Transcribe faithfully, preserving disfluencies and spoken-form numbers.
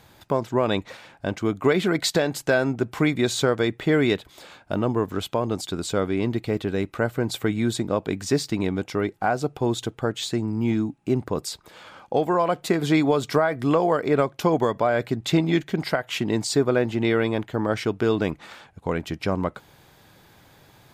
month running and to a greater extent than the previous survey period. A number of respondents to the survey indicated a preference for using up existing inventory as opposed to purchasing new inputs. Overall activity was dragged lower in October by a continued contraction in civil engineering and commercial building, according to John Mc.